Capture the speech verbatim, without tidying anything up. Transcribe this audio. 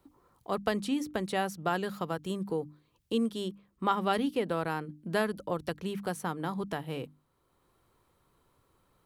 اور پنچیس پنچاس بالغ خواتین کو ان کی ماہواری کے دوران درد اور تکلیف کا سامنا ہوتا ہے ۔